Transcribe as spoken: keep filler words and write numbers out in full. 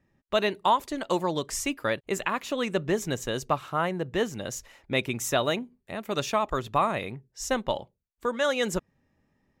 But an often overlooked secret is actually the businesses behind the business, making selling, and for the shoppers buying, simple. For millions of